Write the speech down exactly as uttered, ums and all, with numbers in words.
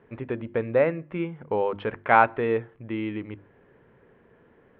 Sentite dipendenti o cercate di limitare?